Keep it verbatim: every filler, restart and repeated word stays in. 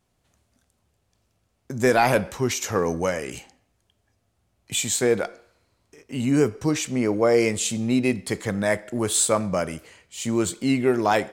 that I had pushed her away. She said, you have pushed me away, and she needed to connect with somebody. She was eager, like